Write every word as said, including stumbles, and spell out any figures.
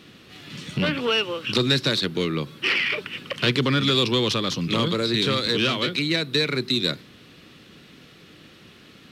Dos huevos. ¿Dónde está ese pueblo? Hay que ponerle dos huevos al asunto. No, ¿eh? pero he dicho sí, eh, cuidado, mantequilla eh. derretida.